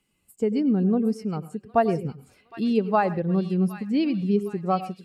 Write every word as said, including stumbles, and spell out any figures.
один ноль ноль восемнадцать. Это полезно. И Viber ноль девяносто девять двести двадцать